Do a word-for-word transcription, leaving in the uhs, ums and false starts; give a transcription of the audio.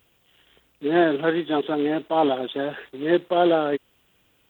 네, 허리 장상 내 빨라서 내 빨라